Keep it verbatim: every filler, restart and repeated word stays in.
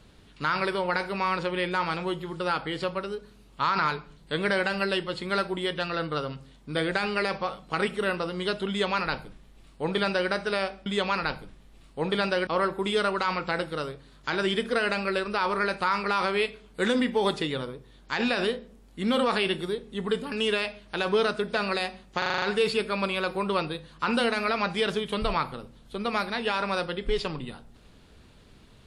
நாங்கள் இதுவும் வடக்கு மாகாண சபையில் எல்லாம் அனுபவிச்சு விட்டதா பேசப்படுது. ஆனால் எங்கட இடங்களில் இப்போ சிங்கள குடியேற்றங்கள் என்றதும் இந்த இடங்களை பறிக்கிறன்றதும் மிக துல்லியமாக நடக்குது. ஒன்றில் அந்த இடத்துல துல்லியமாக நடக்குது. ஒன்றில் அந்த அவர்கள் குடியேற விடாமல் தடுக்கிறது, அல்லது இருக்கிற இடங்கள்ல இருந்து அவர்களை தாங்களாகவே எழும்பி போக செய்கிறது. அல்லது இன்னொரு வகை இருக்குது, இப்படி தண்ணீரை அல்ல வேற திட்டங்களை பல்தேசிய கம்பெனிகளை கொண்டு வந்து அந்த இடங்களை மத்திய அரசுக்கு சொந்தமாக்குறது. சொந்தமாக்கினா யாரும் அதை பற்றி பேச முடியாது.